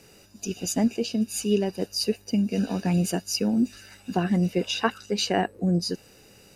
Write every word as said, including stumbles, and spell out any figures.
Die wesentlichen Ziele der zünftigen Organisation waren wirtschaftliche und